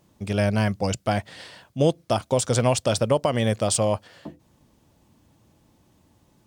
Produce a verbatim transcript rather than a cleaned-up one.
ja näin poispäin. Mutta koska se nostaa sitä dopamiinitasoa,